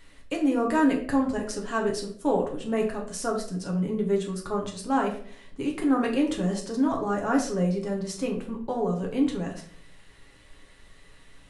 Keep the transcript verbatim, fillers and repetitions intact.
In the organic complex of habits of thought which make up the substance of an individual's conscious life, the economic interest does not lie isolated and distinct from all other interests.